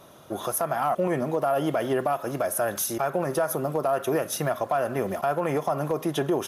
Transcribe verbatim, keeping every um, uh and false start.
五和三百二，功率能够达到一百一十八和一百三十七，排公里加速能够达到九点七秒和八点六秒，排公里油耗能够低至六十。